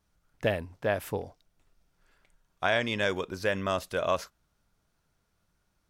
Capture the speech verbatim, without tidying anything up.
then, therefore. I only know what the Zen master asked